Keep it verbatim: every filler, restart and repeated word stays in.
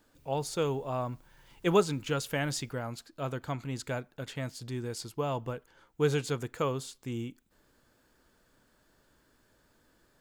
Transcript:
Also, um, it wasn't just Fantasy Grounds. Other companies got a chance to do this as well, but Wizards of the Coast, the